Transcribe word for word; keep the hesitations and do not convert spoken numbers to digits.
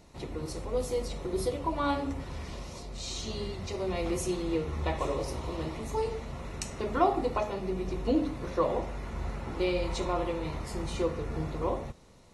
ce produse folosesc, ce produse recomand și ce voi mai găsi pe acolo o să pun pentru voi. Pe blog, departamentul de beauty punct ro, de ceva vreme sunt și eu pe .ro.